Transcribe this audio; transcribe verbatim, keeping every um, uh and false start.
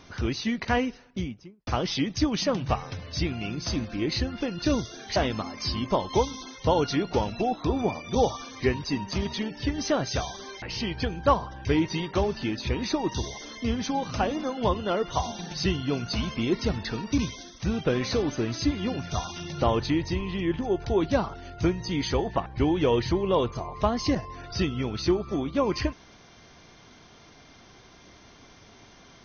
和虚开一经查实就上榜，姓名、性别、身份证晒马齐曝光，报纸、广播和网络人尽皆知天下小，市政大，飞机、高铁全受阻，您说还能往哪儿跑？信用级别降成 D， 资本受损，信用扫，早知今日落魄亚，遵纪守法，如有疏漏早发现，信用修复要趁。